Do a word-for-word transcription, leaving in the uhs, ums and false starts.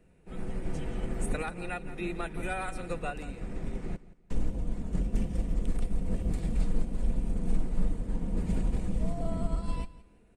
Setelah nginap di Madura langsung ke Bali.